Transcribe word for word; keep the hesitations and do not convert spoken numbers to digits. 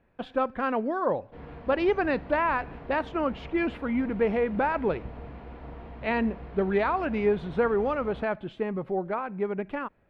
messed up kind of world. But even at that, that's no excuse for you to behave badly. And the reality is, is every one of us have to stand before God, give an account.